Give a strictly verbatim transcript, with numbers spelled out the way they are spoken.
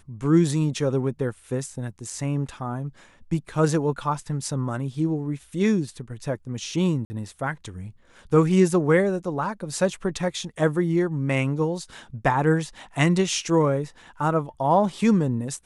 bruising each other with their fists, and at the same time, because it will cost him some money, he will refuse to protect the machines in his factory, though he is aware that the lack of such protection every year mangles, batters, and destroys out of all humanness